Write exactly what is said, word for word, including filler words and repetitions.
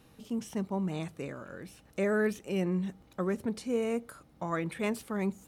Making simple math errors, errors in arithmetic or in transferring